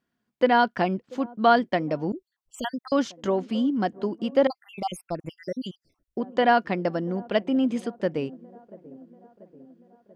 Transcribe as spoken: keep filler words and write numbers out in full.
Uttarakhand football ತಂಡವು Santosh trophy ಮತ್ತು ಇತರ ಕ್ರೀಡಾ ಸ್ಪರ್ಧೆಗಳಲ್ಲಿ ಉತ್ತರಾಖಂಡವನ್ನು ಪ್ರತಿನಿಧಿಸುತ್ತದೆ.